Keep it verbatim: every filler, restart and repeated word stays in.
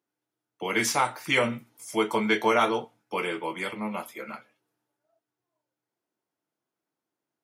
Por esa acción fue condecorado por el Gobierno Nacional.